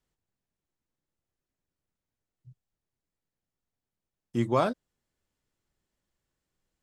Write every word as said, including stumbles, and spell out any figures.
Igual.